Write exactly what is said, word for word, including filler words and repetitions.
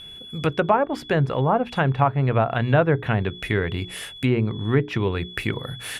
But the Bible spends a lot of time talking about another kind of purity, being ritually pure.